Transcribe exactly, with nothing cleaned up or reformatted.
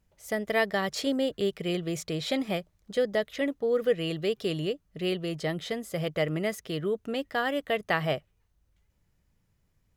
संतरागाछी में एक railway station है जो दक्षिण पूर्व रेलवे के लिए रेलवे जंक्शन सह टर्मिनस के रूप में कार्य करता है।